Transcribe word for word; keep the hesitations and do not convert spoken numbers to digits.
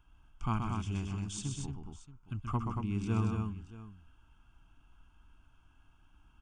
Part of his letter was simple, and probably his own.